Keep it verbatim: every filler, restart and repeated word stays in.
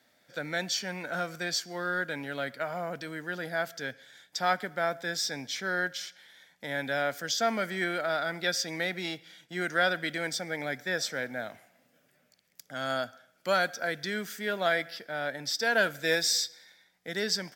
the mention of this word, and you're like, oh, do we really have to talk about this in church? And uh, for some of you, uh, I'm guessing maybe you would rather be doing something like this right now. Uh, but I do feel like uh, instead of this, it is important